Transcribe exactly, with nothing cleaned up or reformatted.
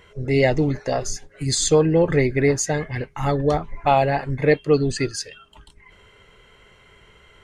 de adultas y solo regresan al agua para reproducirse.